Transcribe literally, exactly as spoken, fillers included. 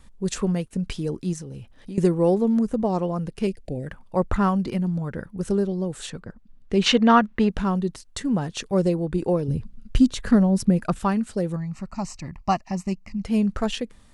which will make them peel easily. Either roll them with a bottle on the cake board or pound in a mortar with a little loaf sugar. They should not be pounded too much or they will be oily. Peach kernels make a fine flavoring for custard, but as they contain prussic